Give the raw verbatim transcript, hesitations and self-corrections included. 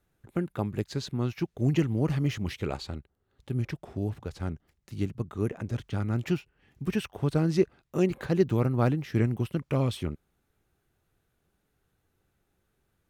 Apartment complexes منٛز چھ كوٗنجل موڑ ہمیشہٕ مشکل آسان، تہٕ مےٚ چھ خوف گژھان ز ییٚلہ بہٕ گٲڑۍ اندر ژانان چھس بہٕ چھس کھوژان ز أنۍ کھلہِ دورن والین شرین گوٚژھ نہٕ ٹاس یُن۔